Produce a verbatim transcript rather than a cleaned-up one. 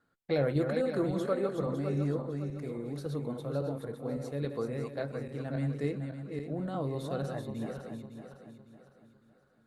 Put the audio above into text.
Claro, yo creo que un usuario promedio que usa su consola con frecuencia le podría dedicar tranquilamente eh, una o dos horas al día.